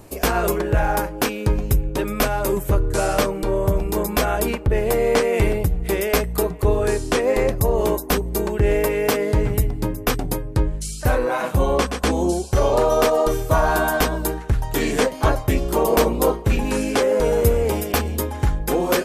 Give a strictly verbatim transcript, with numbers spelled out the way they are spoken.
Aulahi te mau whakaongongo mai pe he koko e pe o kupure tala hoku ofa ki he api kongo ki e o he